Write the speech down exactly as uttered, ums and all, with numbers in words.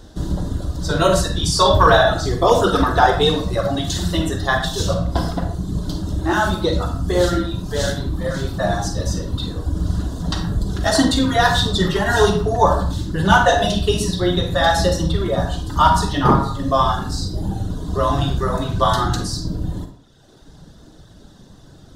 So notice that these sulfur atoms here, both of them are divalent. They have only two things attached to them. Now you get a very, very, very fast S N two. S N two reactions are generally poor. There's not that many cases where you get fast S N two reactions. Oxygen-oxygen bonds, bromine-bromine bonds.